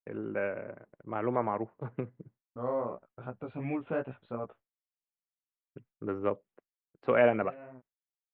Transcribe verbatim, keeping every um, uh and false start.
المعلومة معروفة. اه، حتى سموه الفاتح بسببها. بالظبط. سؤال أنا بقى.